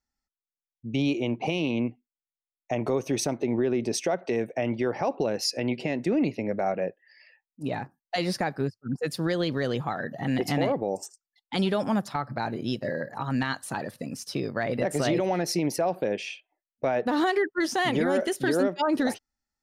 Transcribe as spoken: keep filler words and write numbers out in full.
be in pain and go through something really destructive, and you're helpless and you can't do anything about it. Yeah. I just got goosebumps. It's really, really hard. And it's and horrible. It's, and you don't want to talk about it either on that side of things too, right? Yeah, because like, you don't want to seem selfish, but one hundred percent. You're, you're like, this person's going through